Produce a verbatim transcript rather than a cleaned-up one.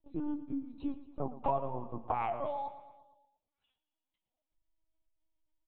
Soon it's just the bottom of the barrel.